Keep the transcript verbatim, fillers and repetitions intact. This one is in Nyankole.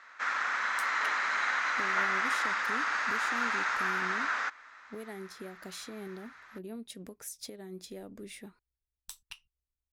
Obwana bushatu bw'eshanga itaano bw'erangi ya kashenda buri omu kibokisi ky'erangi ya bujwa.